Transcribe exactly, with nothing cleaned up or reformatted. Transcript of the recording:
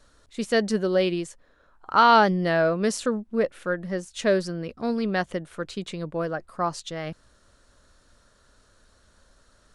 She said to the ladies, "Ah, no, Mister Whitford has chosen the only method for teaching a boy like Crossjay."